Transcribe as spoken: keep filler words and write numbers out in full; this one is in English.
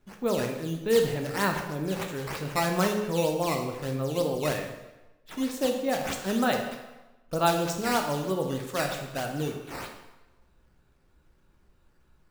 willing, and bid him ask my mistress if I might go along with him a little way. She said yes, I might, but I was not a little refreshed with that news.